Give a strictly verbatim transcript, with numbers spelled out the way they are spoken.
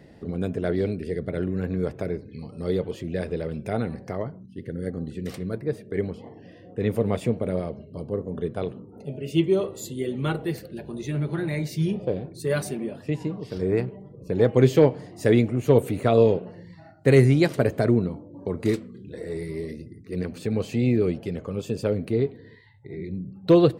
El comandante del avión decía que para el lunes no iba a estar, no, no había posibilidades de la ventana, no estaba, así que no había condiciones climáticas. Esperemos tener información para, para poder concretarlo. En principio, si el martes las condiciones mejoran, ahí sí, sí se hace el viaje. Sí, sí, esa es la idea. Esa es la idea. Por eso se había incluso fijado tres días para estar uno, porque eh, quienes hemos ido y quienes conocen saben que eh, todo